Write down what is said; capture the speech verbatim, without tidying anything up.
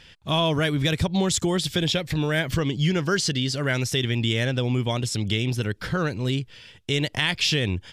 All right, we've got a couple more scores to finish up from around, from universities around the state of Indiana. Then we'll move on to some games that are currently in action.